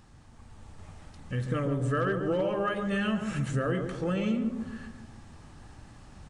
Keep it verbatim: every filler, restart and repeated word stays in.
And it's going to look very raw right now, very plain.